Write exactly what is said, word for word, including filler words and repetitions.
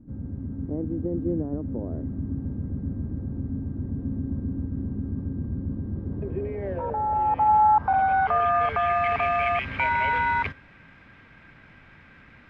Andrews engine nine oh four. Engineer.